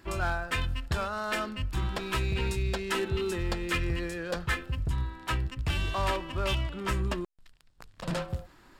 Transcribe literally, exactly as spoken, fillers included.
life completely of the good.